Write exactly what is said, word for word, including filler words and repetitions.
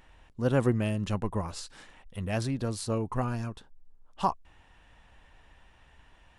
Let every man jump across, and as he does so, cry out, "Hop!"